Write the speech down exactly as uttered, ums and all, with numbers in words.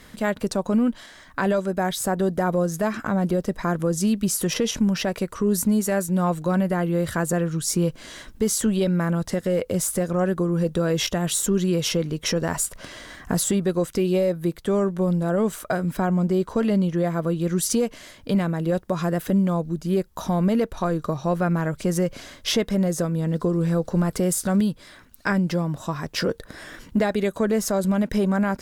کرد که تاکنون علاوه بر صد و دوازده عملیات پروازی، بیست و شش موشک کروز نیز از ناوگان دریای خزر روسیه به سوی مناطق استقرار گروه داعش در سوریه شلیک شده است. از سوی به گفته ویکتور بونداروف، فرمانده کل نیروی هوایی روسیه، این عملیات با هدف نابودی کامل پایگاه‌ها و مراکز شبه نظامیان گروه حکومت اسلامی انجام خواهد شد. دبیر کل سازمان پیمان